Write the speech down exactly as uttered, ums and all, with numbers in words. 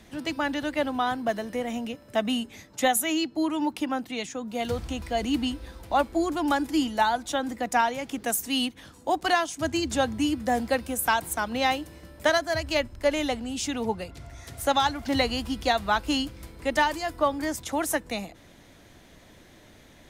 हार्दिक पंडितों के अनुमान बदलते रहेंगे। तभी जैसे ही पूर्व मुख्यमंत्री अशोक गहलोत के करीबी और पूर्व मंत्री लालचंद कटारिया की तस्वीर उपराष्ट्रपति जगदीप धनखड़ के साथ सामने आई, तरह तरह की अटकलें लगनी शुरू हो गई। सवाल उठने लगे कि क्या वाकई कटारिया कांग्रेस छोड़ सकते हैं।